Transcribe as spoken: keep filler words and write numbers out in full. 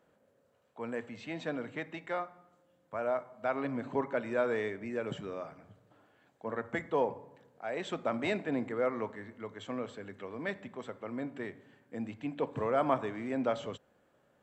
con la eficiencia energética para darles mejor calidad de vida a los ciudadanos. Con respecto a eso también tienen que ver lo que, lo que son los electrodomésticos. Actualmente en distintos programas de vivienda social